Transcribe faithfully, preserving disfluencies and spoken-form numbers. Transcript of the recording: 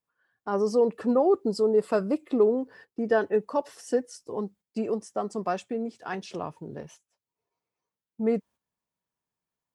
Also, so 'n Knoten, so 'ne Verwicklung, die dann im Kopf sitzt und die uns dann zum Beispiel nicht einschlafen lässt. Mit